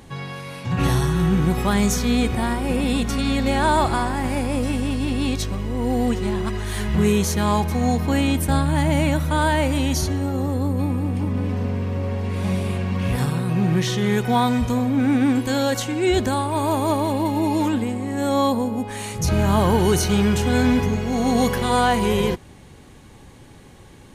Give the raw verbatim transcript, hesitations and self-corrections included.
让欢喜代替了哀愁呀，微笑不会再害羞，让时光懂得去倒流，叫青春不开